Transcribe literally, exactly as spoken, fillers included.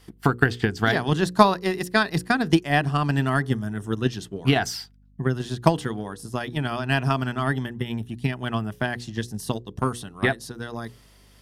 for Christians, right? Yeah, we'll just call it, it's kind, it's kind of the ad hominem argument of religious war. Yes. Religious culture wars. It's like, you know, an ad hominem argument being if you can't win on the facts, you just insult the person, right? Yep. So they're like,